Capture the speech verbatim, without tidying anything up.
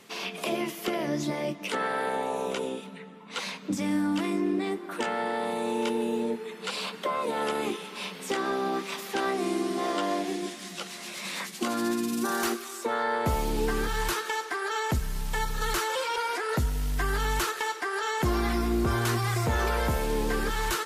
It feels like I'm doing a crime, but I don't fall in love one more time.